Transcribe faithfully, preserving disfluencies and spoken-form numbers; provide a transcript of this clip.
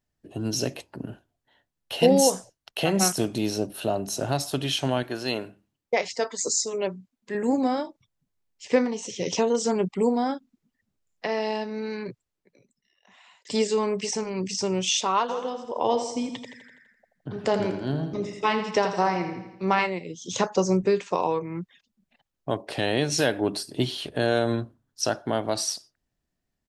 Insekten. Oh, Kennst, aha. kennst du diese Pflanze? Hast du die schon mal gesehen? Ja, ich glaube, das ist so eine Blume. Ich bin mir nicht sicher. Ich glaube, das ist so eine Blume, ähm, die so ein, wie so ein, wie so eine Schale oder so aussieht. Und dann, dann Mhm. fallen die da rein, meine ich. Ich habe da so ein Bild vor Augen. Okay, sehr gut. Ich ähm, sag mal was.